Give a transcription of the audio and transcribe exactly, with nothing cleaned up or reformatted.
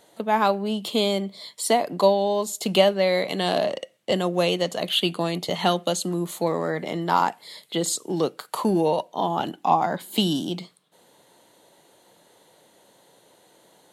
about how we can set goals together in a in a way that's actually going to help us move forward and not just look cool on our feed.